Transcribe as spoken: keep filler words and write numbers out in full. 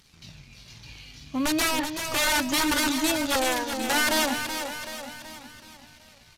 У меня скоро день рождения, Дара.